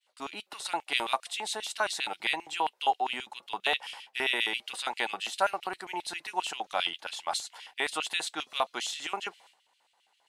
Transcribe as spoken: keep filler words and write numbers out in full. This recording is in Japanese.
いっ都さん県ワクチン接種体制の現状ということで、えー、いっ都さん県の自治体の取り組みについてご紹介いたします。えー、そしてスクープアップしちじよんじゅっ